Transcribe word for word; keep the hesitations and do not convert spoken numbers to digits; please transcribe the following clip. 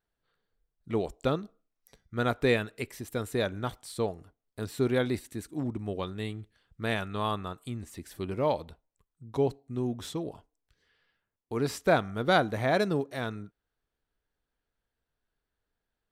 låten, men att det är en existentiell nattsång, en surrealistisk ordmålning med en och annan insiktsfull rad. Gott nog så. Och det stämmer väl, det här är nog en